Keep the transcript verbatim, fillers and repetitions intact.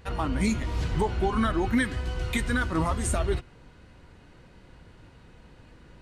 नहीं है वो कोरोना रोकने में कितना प्रभावी साबित